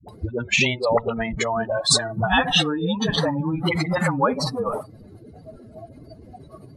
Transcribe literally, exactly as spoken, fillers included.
The machine's all domain joined, I assume. Actually, interesting, we can get different weights to it.